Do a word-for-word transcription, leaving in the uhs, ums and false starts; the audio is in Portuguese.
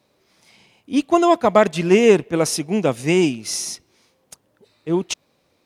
E quando eu acabar de ler pela segunda vez, eu